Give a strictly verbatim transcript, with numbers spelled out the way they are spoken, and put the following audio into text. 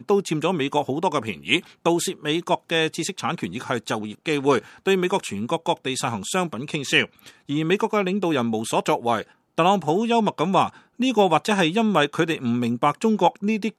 都佔咗美國好多嘅便宜，盜竊美國嘅知識產權以及係就業機會，對美國全國各地實行商品傾銷，而美國嘅領導人無所作為。特朗普幽默咁話：呢個或者係因為佢哋唔明白中國呢啲